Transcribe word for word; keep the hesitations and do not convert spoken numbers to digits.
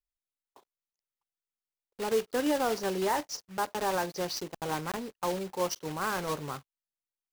La victòria dels aliats va parar l'exèrcit alemany a un cost humà enorme.